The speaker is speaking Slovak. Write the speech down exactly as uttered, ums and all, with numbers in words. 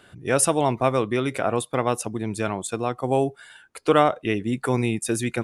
Ja sa volám Pavel Bielik a rozprávať sa budem s Janou Sedlákovou, ktorá jej výkony cez víkend